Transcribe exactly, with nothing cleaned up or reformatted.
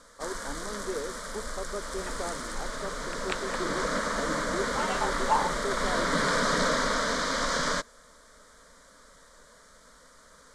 ಅವ್ರ ಅಮ್ಮನಿಗೆ ಹುಟ್ಟು ಹಬ್ಬಕ್ಕೆ ಅಂತ ಲ್ಯಾಪ್ಟಾಪ್ ತಂದುಕೊಟ್ಟಿದ್ದು ಸಂತೋಷ ಆಯಿತು.